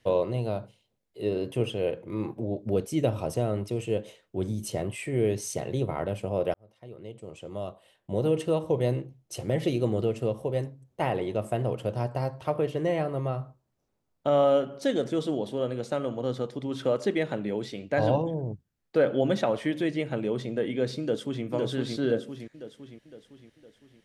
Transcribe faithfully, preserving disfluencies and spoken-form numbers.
哦，那个，呃，就是，嗯，我我记得好像就是我以前去显利玩儿的时候，然后它有那种什么摩托车后边前面是一个摩托车，后边带了一个翻斗车，它它它会是那样的吗？呃，这个就是我说的那个三轮摩托车、突突车，这边很流行。但是，哦，对，我们小区最近很流行的一个新的出行方式是，